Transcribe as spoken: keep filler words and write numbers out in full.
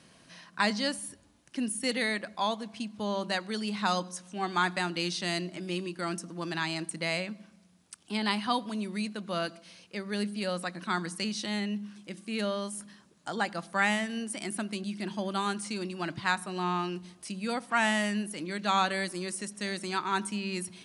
I just considered all the people that really helped form my foundation and made me grow into the woman I am today. And I hope when you read the book, it really feels like a conversation. It feels like a friend and something you can hold on to and you want to pass along to your friends and your daughters and your sisters and your aunties